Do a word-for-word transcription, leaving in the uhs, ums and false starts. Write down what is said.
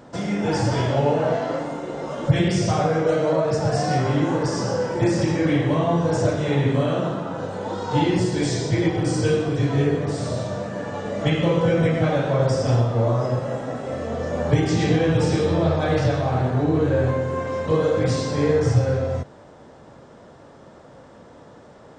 Desse menor, vem sarando agora estas feridas, desse meu irmão, dessa minha irmã. Isso, Espírito Santo de Deus, vem tocando em cada coração agora, vem tirando, Senhor, toda raiz de amargura, toda tristeza.